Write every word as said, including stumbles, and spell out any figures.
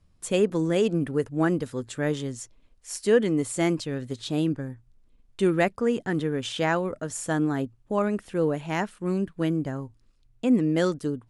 table laden with wonderful treasures, stood in the center of the chamber, directly under a shower of sunlight pouring through a half-ruined window. In the mildewed